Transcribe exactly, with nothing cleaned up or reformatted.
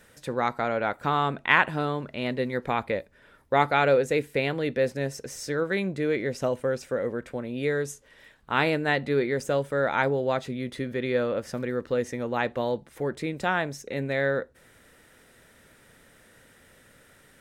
to rock auto dot com at home and in your pocket. Rock Auto is a family business serving do-it-yourselfers for over twenty years. I am that do-it-yourselfer. I will watch a YouTube video of somebody replacing a light bulb fourteen times in their